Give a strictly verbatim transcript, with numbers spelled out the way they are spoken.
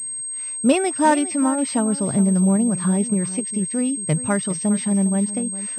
Mainly cloudy tomorrow. Showers will end in the morning with highs near sixty-three, then partial sunshine on Wednesday.